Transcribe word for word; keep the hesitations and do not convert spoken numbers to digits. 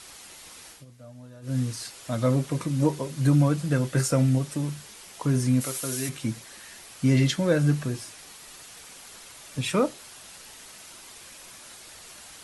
Vou dar uma olhada nisso. Agora vou, vou deu uma outra ideia, vou pensar uma outra coisinha pra fazer aqui. E a gente conversa depois. Fechou?